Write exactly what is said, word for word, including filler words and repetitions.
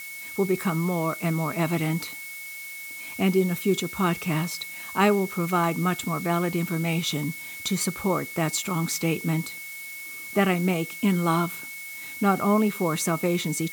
will become more and more evident. And in a future podcast, I will provide much more valid information to support that strong statement that I make in love, not only for salvation's